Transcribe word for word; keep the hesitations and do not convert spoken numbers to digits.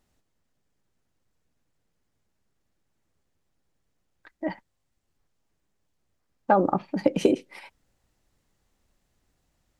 Tamam.